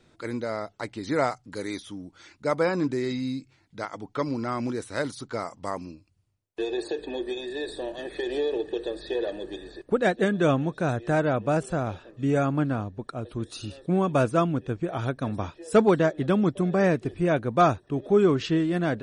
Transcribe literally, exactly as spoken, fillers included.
ƙarin da ake jira gare su. Ga bayanin da ya yi da abokanmu na murya Sahel suka bamu. Kuɗaɗen da muka tara ba sa biya mana bukatoci, kuma ba za mu tafi a hakan ba. Saboda idan mutum baya tafiya gaba, to koyaushe yana da